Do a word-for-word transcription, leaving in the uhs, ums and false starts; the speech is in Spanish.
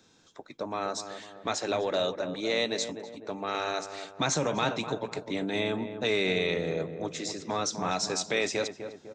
un poquito más, más elaborado también, es un poquito más, más aromático porque tiene eh, muchísimas más especias.